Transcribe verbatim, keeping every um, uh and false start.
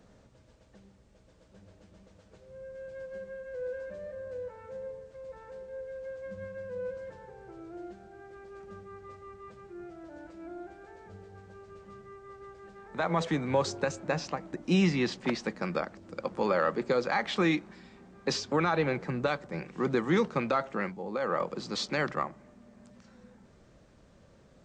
That must be the most, that's, that's like the easiest piece to conduct, a bolero, because actually, it's, we're not even conducting. The real conductor in bolero is the snare drum.